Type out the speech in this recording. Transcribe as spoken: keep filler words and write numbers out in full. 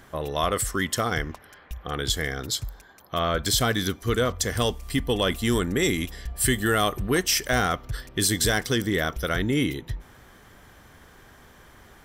a lot of free time on his hands, uh, decided to put up to help people like you and me figure out which app is exactly the app that I need.